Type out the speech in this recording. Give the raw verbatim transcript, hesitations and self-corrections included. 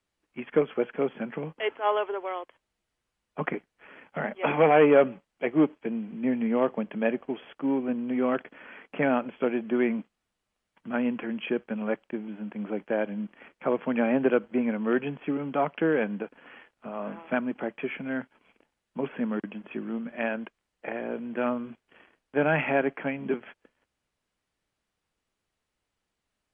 East Coast, West Coast, Central? It's all over the world. Okay. All right. Yeah. Well, I um, I grew up in near New York, went to medical school in New York, came out and started doing my internship and electives and things like that in California. I ended up being an emergency room doctor and uh, wow. family practitioner, mostly emergency room, and and um, then I had a kind of